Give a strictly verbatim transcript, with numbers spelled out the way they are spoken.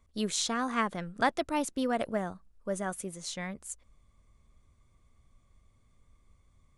"You shall have him, let the price be what it will," was Elsie's assurance.